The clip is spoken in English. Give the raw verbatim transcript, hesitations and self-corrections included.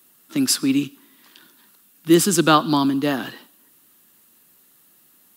thing, sweetie. This is about mom and dad.